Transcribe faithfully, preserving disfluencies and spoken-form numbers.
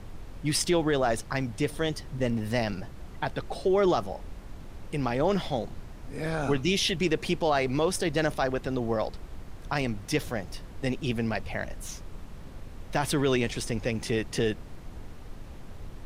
you still realize I'm different than them at the core level in my own home, yeah. where these should be the people I most identify with in the world. I am different than even my parents. That's a really interesting thing to, to